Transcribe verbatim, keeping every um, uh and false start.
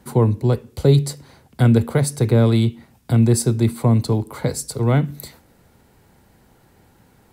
form pl plate and the cresta galli, and this is the frontal crest, all right?